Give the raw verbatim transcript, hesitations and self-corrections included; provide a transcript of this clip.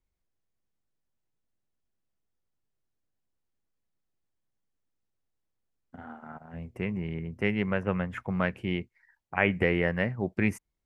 Ah, entendi. Entendi mais ou menos como é que a ideia, né? O princípio.